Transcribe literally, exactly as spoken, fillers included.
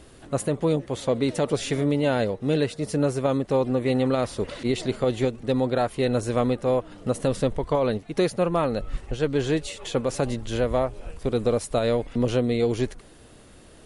następują po sobie i cały czas się wymieniają. My, leśnicy, nazywamy to odnowieniem lasu. Jeśli chodzi o demografię, nazywamy to następstwem pokoleń. I to jest normalne. Żeby żyć, trzeba sadzić drzewa, które dorastają. Możemy je użytkować.